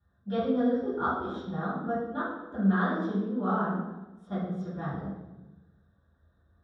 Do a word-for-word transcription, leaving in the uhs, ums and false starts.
Getting a little uppish now, but not the manager you are, said Mister Brandon.